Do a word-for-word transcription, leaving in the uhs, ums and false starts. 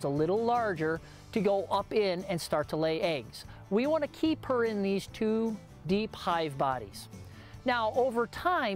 a little larger to go up in and start to lay eggs. We want to keep her in these two deep hive bodies. Now, over time,